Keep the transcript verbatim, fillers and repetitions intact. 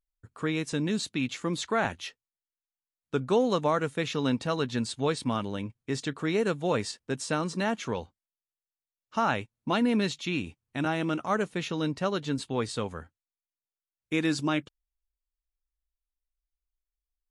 creates a new speech from scratch. The goal of artificial intelligence voice modeling is to create a voice that sounds natural. Hi, my name is G, and I am an artificial intelligence voiceover. It is my